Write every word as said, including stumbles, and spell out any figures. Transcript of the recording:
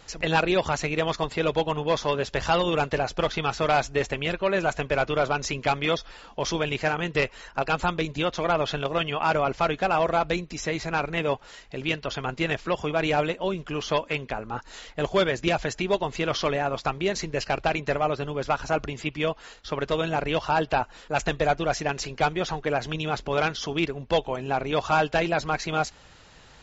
En La Rioja seguiremos con cielo poco nuboso o despejado durante las próximas horas de este miércoles. Las temperaturas van sin cambios o suben ligeramente. Alcanzan veintiocho grados en Logroño, Haro, Alfaro y Calahorra, veintiséis en Arnedo. El viento se mantiene flojo y variable o incluso en calma. El jueves, día festivo con cielos soleados también, sin descartar intervalos de nubes bajas al principio, sobre todo en La Rioja Alta. Las temperaturas irán sin cambios, aunque las mínimas podrán subir un poco en La Rioja Alta y las máximas